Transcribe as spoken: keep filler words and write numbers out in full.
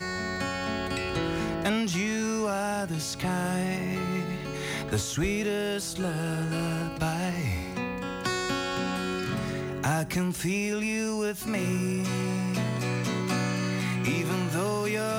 And you are the sky, the sweetest lullaby. I can feel you with me, even though you're